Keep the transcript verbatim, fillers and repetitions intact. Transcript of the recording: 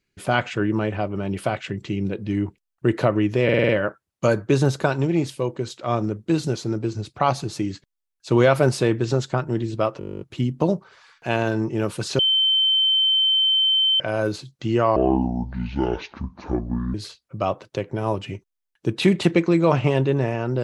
manufacturer, you might have a manufacturing team that do recovery there. But business continuity is focused on the business and the business processes. So we often say business continuity is about the people, and, you know, facility as D R disaster recovery is about the technology. The two typically go hand in hand.